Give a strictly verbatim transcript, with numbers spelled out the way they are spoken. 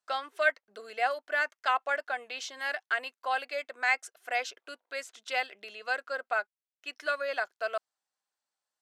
Comfort धुयल्या उपरांत कापड conditioner आनी Colgate max fresh toothpaste gel deliver करपाक कितलो वेळ लागतलो ?